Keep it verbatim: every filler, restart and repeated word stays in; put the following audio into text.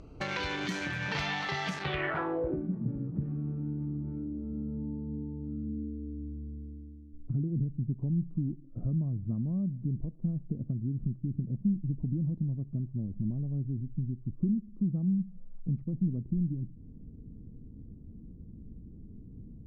Hallo und herzlich willkommen zu Hör mal Sammer, dem Podcast der Evangelischen Kirche in Essen. Wir probieren heute mal was ganz Neues. Normalerweise sitzen wir zu fünf zusammen und sprechen über Themen, die uns